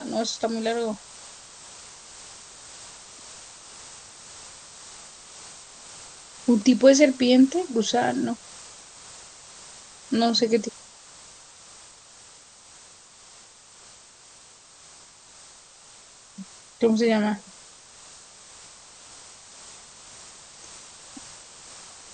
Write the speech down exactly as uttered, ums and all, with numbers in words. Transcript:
No, eso está muy largo. Un tipo de serpiente, gusano. No sé qué tipo. ¿Cómo se llama?